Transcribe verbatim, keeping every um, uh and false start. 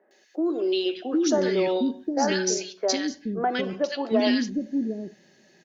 conill, costelló, cal metge, menuts de pollets.